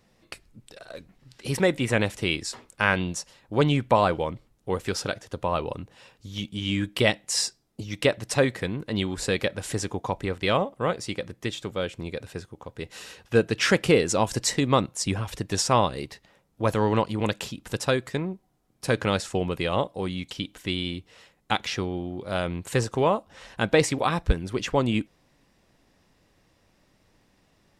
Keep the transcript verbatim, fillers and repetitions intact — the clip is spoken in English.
uh, he's made these N F Ts, and when you buy one, or if you're selected to buy one, you you get you get the token, and you also get the physical copy of the art, right? So you get the digital version, you get the physical copy. The the trick is, after two months, you have to decide whether or not you want to keep the token, tokenized form of the art, or you keep the actual um, physical art. And basically what happens, which one you...